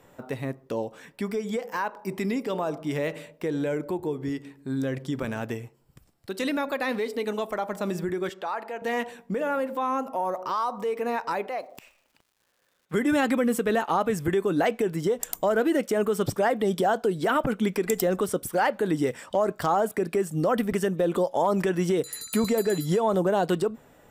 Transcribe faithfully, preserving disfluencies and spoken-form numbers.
आते हैं तो, क्योंकि ये ऐप इतनी कमाल की है कि लड़कों को भी लड़की बना दे। तो चलिए मैं आपका टाइम वेस्ट नहीं करूंगा, फटाफट से हम इस वीडियो को स्टार्ट करते हैं। मेरा नाम इरफान और आप देख रहे हैं आई-टेक। वीडियो में आगे बढ़ने से पहले आप इस वीडियो को लाइक कर दीजिए और अभी तक चैनल को सब्सक्राइब नहीं किया तो यहाँ पर क्लिक करके चैनल को सब्सक्राइब कर लीजिए और खास करके इस नोटिफिकेशन बेल को ऑन कर दीजिए, क्योंकि अगर ये ऑन होगा ना तो जब